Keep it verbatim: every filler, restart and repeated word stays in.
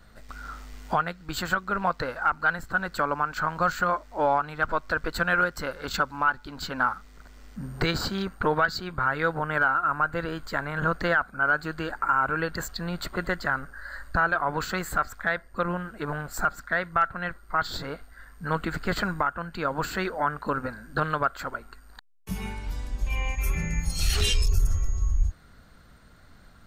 অনেক বিশেষজ্ঞের মতে আফগানিস্তানে চলমান সংঘর্ষ ও অনিরাপত্তার পেছনে রয়েছে এসব মার্কিন সেনা। দেশি প্রবাসী ভাই ও বোনেরা, আমাদের এই চ্যানেল হতে আপনারা যদি আরও লেটেস্ট নিউজ পেতে চান তাহলে অবশ্যই সাবস্ক্রাইব করুন এবং সাবস্ক্রাইব বাটনের পাশে নোটিফিকেশন বাটনটি অবশ্যই অন করবেন। ধন্যবাদ সবাইকে।